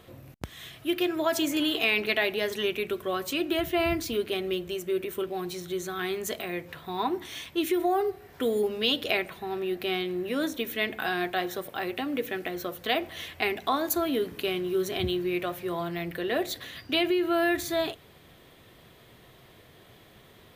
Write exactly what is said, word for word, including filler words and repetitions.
You can watch easily and get ideas related to crochet. Dear friends, you can make these beautiful ponchos designs at home. If you want to make at home, you can use different uh, types of item, different types of thread, and also you can use any weight of yarn and colors. Dear viewers,